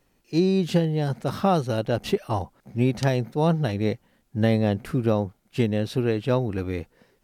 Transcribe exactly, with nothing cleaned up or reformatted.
အေးချမ်းချမ်းသဟဇာတဖြစ်အောင်နေထိုင်သွားနိုင်တဲ့နိုင်ငံထူထောင်ခြင်းနဲ့ဆိုတဲ့အကြောင်းကိုလည်းပဲ